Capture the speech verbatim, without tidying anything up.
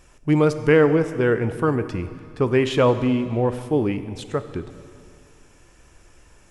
We must bear with their infirmity till they shall be more fully instructed.